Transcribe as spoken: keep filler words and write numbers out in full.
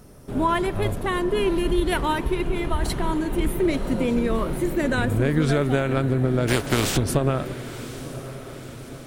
Muhalefet kendi elleriyle A K P başkanlığı teslim etti deniyor. Siz ne dersiniz? Ne güzel değerlendirmeler yapıyorsun. Sana